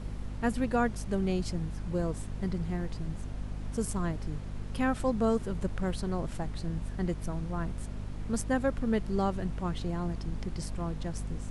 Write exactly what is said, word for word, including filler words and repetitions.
As regards donations, wills, and inheritance, society, careful both of the personal affections and its own rights, must never permit love and partiality to destroy justice.